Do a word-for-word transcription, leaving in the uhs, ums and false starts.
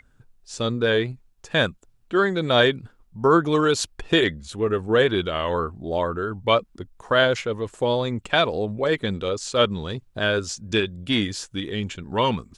Sunday, tenth. During the night, burglarious pigs would have raided our larder, but the crash of a falling kettle wakened us suddenly, as did geese the ancient Romans.